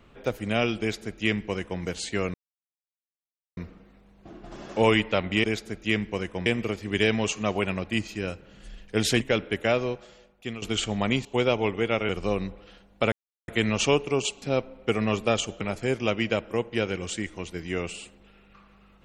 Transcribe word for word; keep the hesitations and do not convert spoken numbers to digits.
Al final de este tiempo de conversión, hoy también de este tiempo de conversión recibiremos una buena noticia. El Señor que al pecado que nos deshumaniza pueda volver a perdón para que nosotros, pero nos da su nacer la vida propia de los hijos de Dios.